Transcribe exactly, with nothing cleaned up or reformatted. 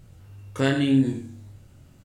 cunning